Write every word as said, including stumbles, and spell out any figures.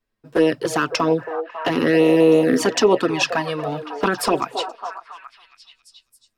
by zaczął, e, zaczęło to mieszkanie mu pracować.